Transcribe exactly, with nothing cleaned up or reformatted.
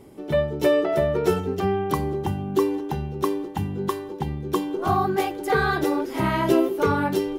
Old MacDonald had a farm.